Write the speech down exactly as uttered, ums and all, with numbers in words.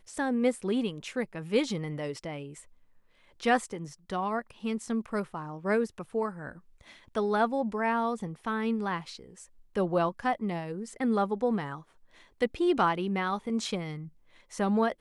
some misleading trick of vision in those days. Justin's dark, handsome profile rose before her, the level brows and fine lashes, the well-cut nose and lovable mouth, the Peabody mouth and chin, somewhat